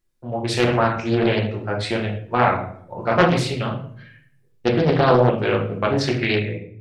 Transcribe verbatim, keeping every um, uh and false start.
como que ser más libre en tus acciones. Va, o capaz que sí, ¿no? Depende de cada uno, pero me parece que